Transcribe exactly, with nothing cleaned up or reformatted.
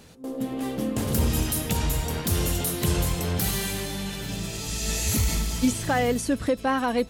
Israël se prépare à répondre